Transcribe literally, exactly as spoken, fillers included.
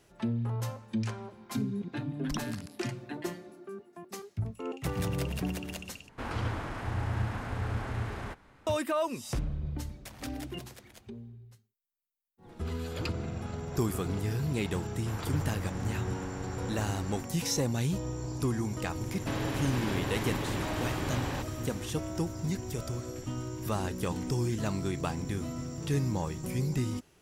Tôi không. Tôi vẫn nhớ ngày đầu tiên chúng ta gặp nhau. Là một chiếc xe máy. Tôi luôn cảm kích khi người đã dành sự quan tâm, chăm sóc tốt nhất cho tôi và chọn tôi làm người bạn đường trên mọi chuyến đi.